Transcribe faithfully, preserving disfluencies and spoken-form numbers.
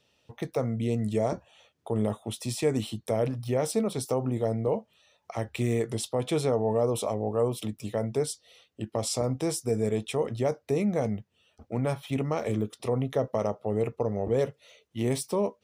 que también ya con la justicia digital ya se nos está obligando a que despachos de abogados, abogados litigantes y pasantes de derecho ya tengan una firma electrónica para poder promover. Y esto